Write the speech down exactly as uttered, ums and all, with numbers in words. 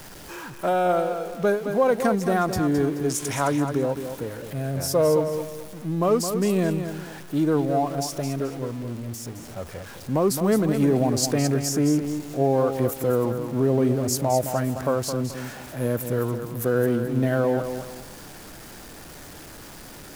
Uh, but what it comes down to is how you're built there. And so most men either want a standard or a medium seat. Okay. Most women either want a standard seat, or if they're really a small frame person, if they're very narrow